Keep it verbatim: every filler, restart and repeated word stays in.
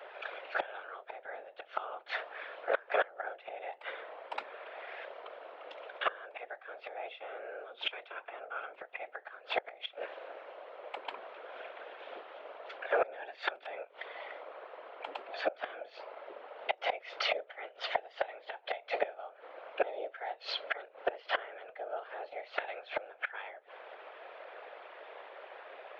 It's got a little paper in the default. We're not going to rotate it. Um, paper conservation. Let's try top and bottom for paper conservation. And we notice something. Sometimes it takes two prints for the settings to update to Google. Maybe you press print this time and Google has your settings from the prior